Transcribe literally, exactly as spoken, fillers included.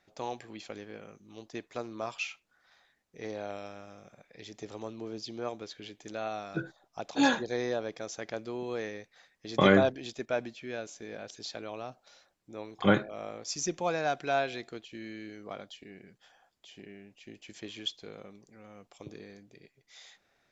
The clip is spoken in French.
temple où il fallait euh, monter plein de marches. Et, euh, et j'étais vraiment de mauvaise humeur parce que j'étais là à, à transpirer avec un sac à dos et, et j'étais pas, Ouais, hab- j'étais pas habitué à ces, à ces chaleurs-là. Donc, ouais, euh, si c'est pour aller à la plage et que tu, voilà, tu, tu, tu, tu fais juste euh, euh, prendre des, des,